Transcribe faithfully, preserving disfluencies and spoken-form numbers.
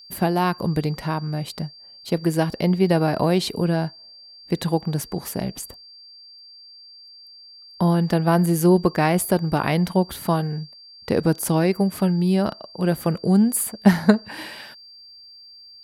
Verlag unbedingt haben möchte. Ich habe gesagt, entweder bei euch oder wir drucken das Buch selbst. Und dann waren sie so begeistert und beeindruckt von der Überzeugung von mir oder von uns,